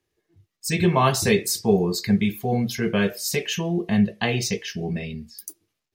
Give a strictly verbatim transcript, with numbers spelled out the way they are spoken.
Zygomycete spores can be formed through both sexual and asexual means.